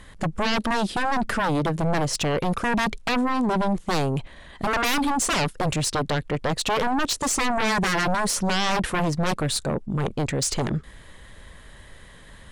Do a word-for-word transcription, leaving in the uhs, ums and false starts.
The broadly human creed of the minister included every living thing, and the man himself interested Doctor Dexter in much the same way that a new slide for his microscope might interest him.